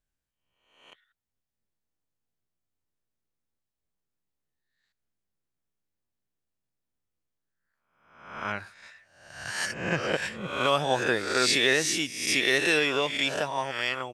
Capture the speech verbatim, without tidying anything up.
No es Monster, pero si querés, si, si querés te doy dos pistas más o menos.